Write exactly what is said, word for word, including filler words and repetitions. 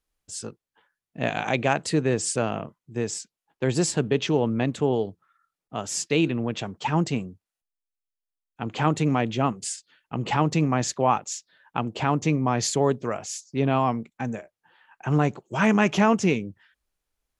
So I got to this, uh, this, there's this habitual mental uh, state in which I'm counting. I'm counting my jumps. I'm counting my squats. I'm counting my sword thrusts. You know, I'm, and I'm like, why am I counting?